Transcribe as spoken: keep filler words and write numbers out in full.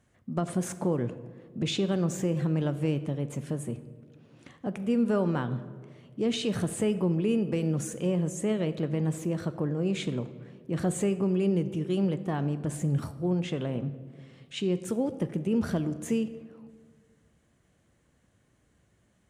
בפסקול, בשיר הנושא המלווה את הרצף הזה. אקדים ואומר, יש יחסי גומלין בין נושאי הסרט לבין השיח הקולנועי שלו, יחסי גומלין נדירים לטעמי בסנכרון שלהם, שיצרו תקדים חלוצי